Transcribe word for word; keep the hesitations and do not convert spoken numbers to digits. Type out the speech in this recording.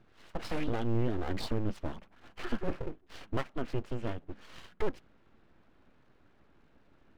Flanieren, ein schönes Wort. Macht man viel zu selten. Gut.